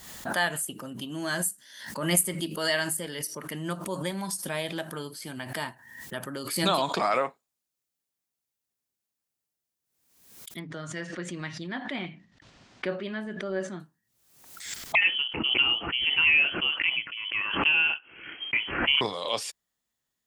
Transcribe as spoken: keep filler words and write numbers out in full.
si continúas con este tipo de aranceles, porque no podemos traer la producción acá. La producción... No, que... claro. Entonces, pues imagínate. ¿Qué opinas de todo eso?